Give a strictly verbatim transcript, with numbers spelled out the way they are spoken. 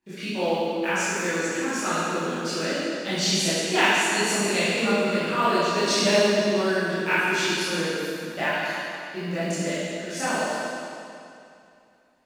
People asked if there was a capstone equivalent to it, and she said yes, it's something I came up with in college that she then learned after she sort of back invented it herself.